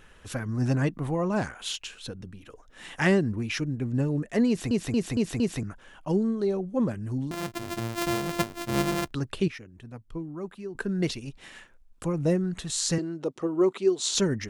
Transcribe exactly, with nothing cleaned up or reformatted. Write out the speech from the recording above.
"The family the night before last," said the Beetle, "and we shouldn't have known anything, anything, anything, anything. Only a woman who application to the parochial committee for them to send the parochial surgeon